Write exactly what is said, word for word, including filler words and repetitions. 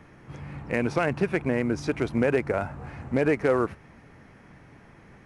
And the scientific name is Citrus medica. Medica